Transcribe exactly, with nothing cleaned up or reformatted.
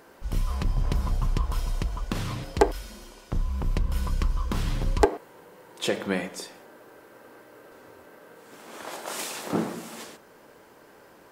Checkmate.